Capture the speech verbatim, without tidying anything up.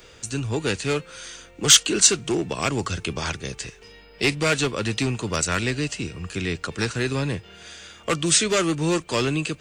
दिन हो गए थे और मुश्किल से दो बार वो घर के बाहर गए थे। एक बार जब अदिति उनको बाजार ले गई थी उनके लिए कपड़े खरीदवाने, और दूसरी बार विभोर कॉलोनी के